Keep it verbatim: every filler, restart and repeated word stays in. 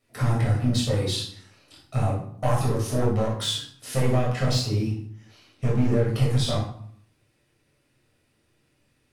contracting space, uh, author of four books, F A B O B trustee. He'll be there to kick us off.